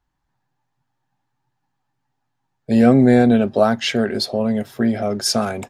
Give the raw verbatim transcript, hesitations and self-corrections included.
A young man in a black shirt is holding a free hug sign.